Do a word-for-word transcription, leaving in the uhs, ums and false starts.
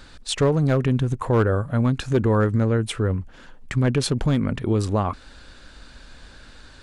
Strolling out into the corridor, I went to the door of Millard's room. To my disappointment, it was locked.